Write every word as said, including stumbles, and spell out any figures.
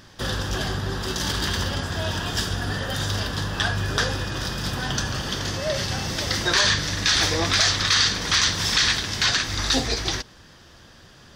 Diba? Diba?